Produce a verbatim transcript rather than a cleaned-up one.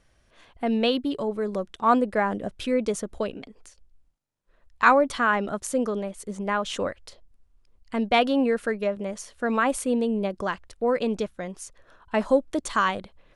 and may be overlooked on the ground of pure disappointment. Our time of singleness is now short, and begging your forgiveness for my seeming neglect or indifference, I hope the tide,